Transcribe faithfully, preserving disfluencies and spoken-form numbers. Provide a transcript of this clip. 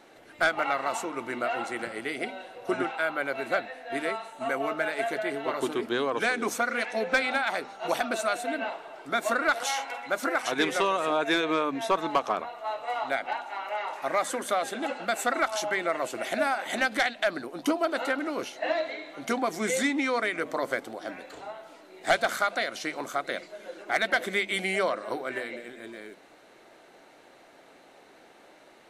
آمن الرسول بما أنزل إليه كل آمن بالفهم وملائكته ورسوله لا نفرق بين أحد. محمد صلى الله عليه وسلم ما فرقش ما فرقش هذه هذه سورة البقرة. نعم الرسول صلى الله عليه وسلم ما فرقش بين الرسل. احنا احنا كاع نامنوا، انتم ما تامنوش، انتم فوزينيوري لو بروفيت محمد. هذا خطير، شيء خطير. على بالك لي إنيور هو